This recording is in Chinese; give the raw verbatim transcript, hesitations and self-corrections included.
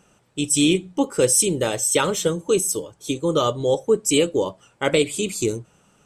以及不可信的详神会所提供的模糊结果而被批评。